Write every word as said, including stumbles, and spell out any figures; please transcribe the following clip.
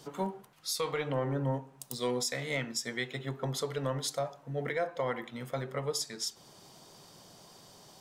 campo sobrenome no Zoho C R M. Você vê que aqui o campo sobrenome está como obrigatório, que nem eu falei para vocês.